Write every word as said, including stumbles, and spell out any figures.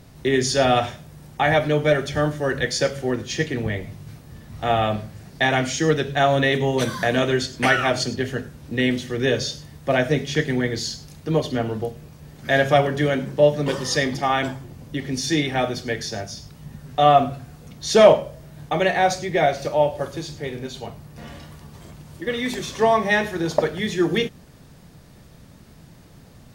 is, uh, I have no better term for it except for the chicken wing. Um, and I'm sure that Alan Abel and, and others might have some different names for this, but I think chicken wing is the most memorable. And if I were doing both of them at the same time, you can see how this makes sense. Um, so, I'm going to ask you guys to all participate in this one. You're going to use your strong hand for this, but use your weak